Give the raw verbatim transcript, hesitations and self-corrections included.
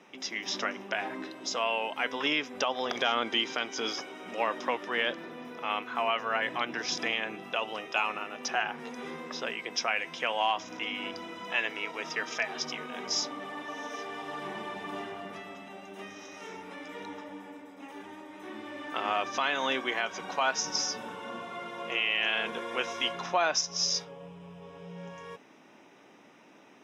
to strike back. So I believe doubling down defense is more appropriate. Um, however, I understand doubling down on attack, so you can try to kill off the enemy with your fast units. Uh, finally, we have the quests, and with the quests,